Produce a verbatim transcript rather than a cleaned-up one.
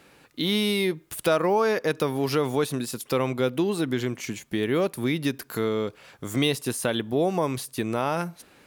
И второе, это уже в восемьдесят втором году, забежим чуть вперед, выйдет к, вместе с альбомом «Стена».